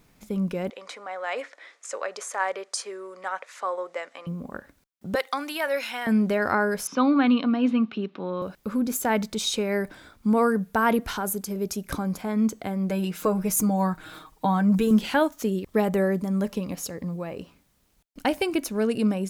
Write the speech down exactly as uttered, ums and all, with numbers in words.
anything good into my life, so I decided to not follow them anymore. But on the other hand, there are so many amazing people who decided to share more body positivity content, and they focus more on being healthy rather than looking a certain way. I think it's really amazing